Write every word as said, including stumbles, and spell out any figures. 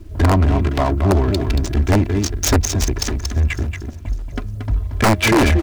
dominated by war and invaded since the sixteenth century. They